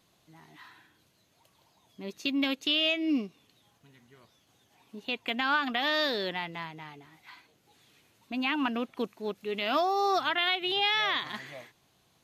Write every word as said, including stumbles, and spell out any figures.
น่ะเดี๋ยวชินเดี๋ยวชินเห็ดกระดองเด้อน่ะน่ะน่ะน่ะไม่ยั้งมนุษย์กุดกุดอยู่เนี่ยโอ้อะไรเนี่ย